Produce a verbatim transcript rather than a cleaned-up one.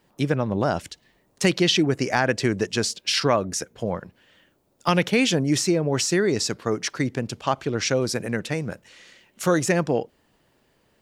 even on the left, take issue with the attitude that just shrugs at porn. On occasion, you see a more serious approach creep into popular shows and entertainment. For example,